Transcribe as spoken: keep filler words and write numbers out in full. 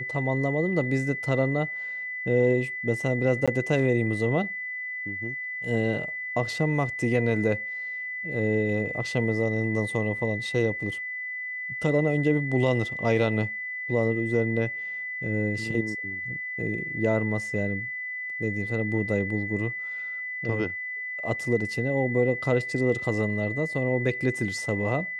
tam anlamadım da bizde tarhana, e, mesela biraz daha detay vereyim o zaman. Hı hı. E, Akşam vakti genelde, e, akşam ezanından sonra falan şey yapılır. Tarhana önce bir bulanır, ayranı bulanır, üzerine e, şey, Hmm, e, yarması yani, ne diyeyim sana, buğday bulguru e, tabii. atılır içine. O böyle karıştırılır kazanlarda. Sonra o bekletilir sabaha.